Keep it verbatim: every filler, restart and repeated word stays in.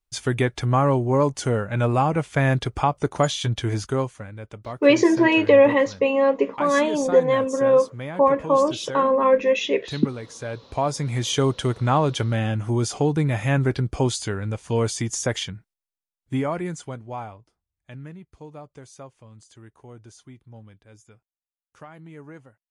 Forget Tomorrow World Tour and allowed a fan to pop the question to his girlfriend at the Barclays Recently, Center there has been a decline in the number of portholes on larger ships. Timberlake said, pausing his show to acknowledge a man who was holding a handwritten poster in the floor seats section. The audience went wild, and many pulled out their cell phones to record the sweet moment as the Cry Me a River